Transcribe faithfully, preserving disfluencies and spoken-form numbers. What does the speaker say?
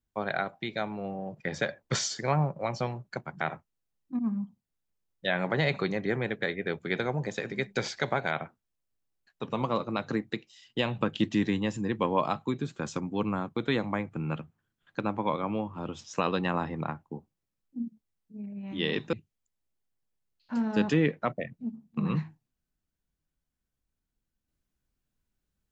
korek api kamu gesek, bes, lang langsung kebakar. Hmm. Ya, anggapannya egonya dia mirip kayak gitu. Begitu kamu gesek dikit, des, kebakar. Terutama kalau kena kritik yang bagi dirinya sendiri bahwa aku itu sudah sempurna, aku itu yang paling benar. Kenapa kok kamu harus selalu nyalahin aku? Hmm. Ya itu. Uh, Jadi apa ya? Hmm.